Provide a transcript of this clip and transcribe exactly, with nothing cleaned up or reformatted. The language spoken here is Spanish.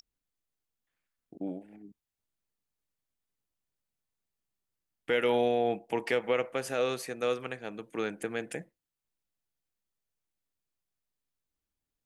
Uh, pero, ¿por qué habrá pasado si andabas manejando prudentemente?